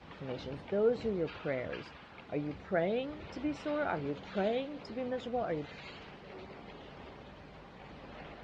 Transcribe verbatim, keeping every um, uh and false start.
affirmations. Those are your prayers. Are you praying to be sore? Are you praying to be miserable? Are you